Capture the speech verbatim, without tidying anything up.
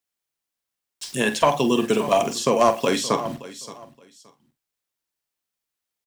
Yeah, talk a little bit about it. So I'll play something.